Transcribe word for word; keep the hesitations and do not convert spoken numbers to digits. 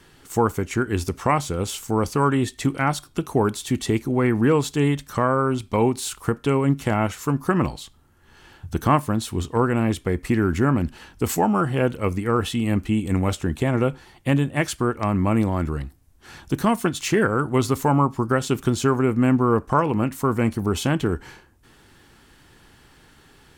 Forfeiture is the process for authorities to ask the courts to take away real estate, cars, boats, crypto, and cash from criminals. The conference was organized by Peter German, the former head of the R C M P in Western Canada and an expert on money laundering. The conference chair was the former Progressive Conservative Member of Parliament for Vancouver Centre,